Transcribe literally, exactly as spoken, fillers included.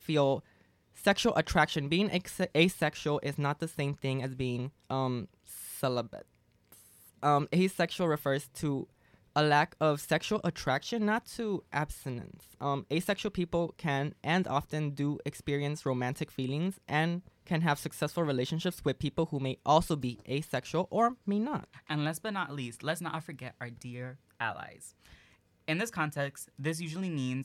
feel sexual attraction. Being ex- asexual is not the same thing as being um, celibate. Um, asexual refers to a lack of sexual attraction, not to abstinence. Um, asexual people can and often do experience romantic feelings and can have successful relationships with people who may also be asexual or may not. And last but not least, let's not forget our dear allies. In this context, this usually means